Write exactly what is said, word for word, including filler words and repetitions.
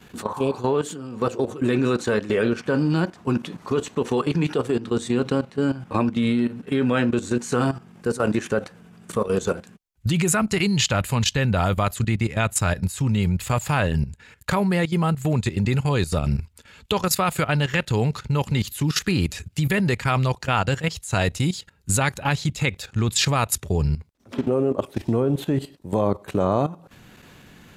Fachwerkhaus, was auch längere Zeit leer gestanden hat. Und kurz bevor ich mich dafür interessiert hatte, haben die ehemaligen Besitzer das an die Stadt veräußert. Die gesamte Innenstadt von Stendal war zu D D R-Zeiten zunehmend verfallen. Kaum mehr jemand wohnte in den Häusern. Doch es war für eine Rettung noch nicht zu spät. Die Wende kam noch gerade rechtzeitig, sagt Architekt Lutz Schwarzbrunn. neunundachtzig, neunzig war klar,